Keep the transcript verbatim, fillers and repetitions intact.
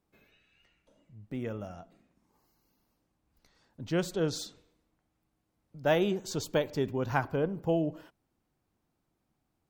Be alert. Just as they suspected would happen, Paul